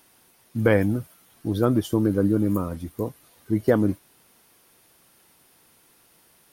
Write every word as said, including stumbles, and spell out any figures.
Ben, usando il suo medaglione magico, richiama il